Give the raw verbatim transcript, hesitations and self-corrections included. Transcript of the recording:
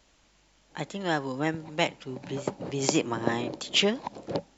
I think I would went back to vis~ visit my teacher